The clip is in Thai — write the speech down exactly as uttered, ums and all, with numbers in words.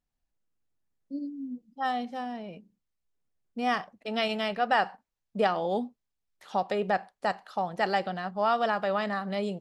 อืมใช่ใช่เนี่ยยังไงยังไงก็แบบเดี๋ยวขอไปแบบจัดของจัดอะไรก่อนนะเพราะว่าเวลาไปว่ายน้ำเนี่ยหญิง